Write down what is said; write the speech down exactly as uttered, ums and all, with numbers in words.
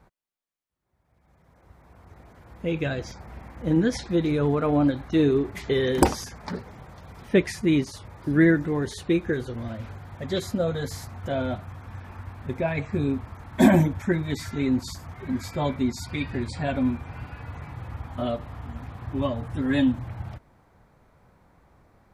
Hey guys, in this video what I want to do is fix these rear door speakers of mine. I just noticed uh, the guy who previously ins installed these speakers had them, uh, well, they're in